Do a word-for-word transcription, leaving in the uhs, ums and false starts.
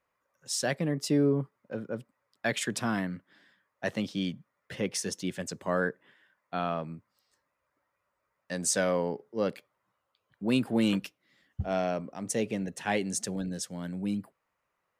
a second or two of, of extra time, I think he picks this defense apart. Um, and so, look, wink, wink. Um, I'm taking the Titans to win this one. Wink,